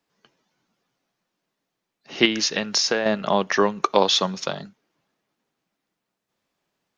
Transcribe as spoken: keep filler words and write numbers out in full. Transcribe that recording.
He's insane or drunk or something.